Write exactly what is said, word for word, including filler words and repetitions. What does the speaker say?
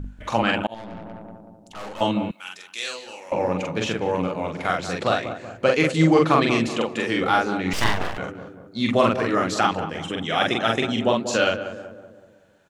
comment on on Mandip Gill or, or on John Bishop or on the or on the characters they play. But if you were coming into Doctor Who as a new show, you'd want to put your own stamp on things, wouldn't you? I think I think you'd want to